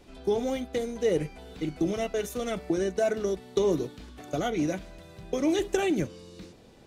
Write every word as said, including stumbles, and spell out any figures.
cómo entender el cómo una persona puede darlo todo hasta la vida por un extraño.